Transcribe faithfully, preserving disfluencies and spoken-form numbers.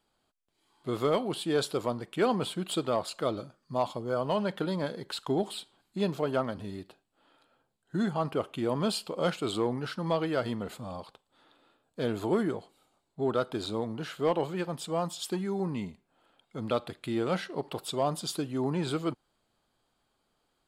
Bevor ons eerst van de kermis Hutsendag skallen, maken we nog een kleine excurs in vergangenheid. Hu hand der kermis der erste Sonntag no Maria Himmelfahrt. El vroeger, wo dat de Sonntag war der vierundzwanzigste Juni, omdat de Kirche op der zwanzigste Juni